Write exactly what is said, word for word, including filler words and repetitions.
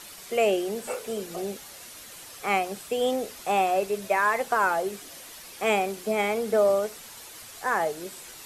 plain skin and seen had dark eyes, and then those eyes